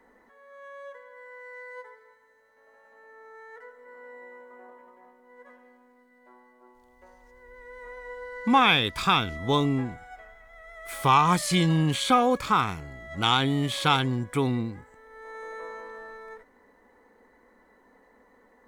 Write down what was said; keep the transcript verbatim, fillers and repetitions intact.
卖炭翁，伐薪烧炭南山中。